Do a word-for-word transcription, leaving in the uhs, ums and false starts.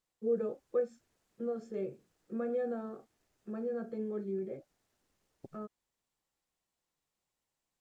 Seguro, pues no sé, mañana, mañana tengo libre. Ah,